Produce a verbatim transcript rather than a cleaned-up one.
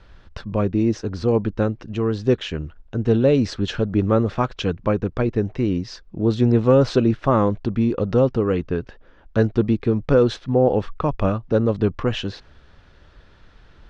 by this exorbitant jurisdiction, and the lace which had been manufactured by the patentees was universally found to be adulterated and to be composed more of copper than of the precious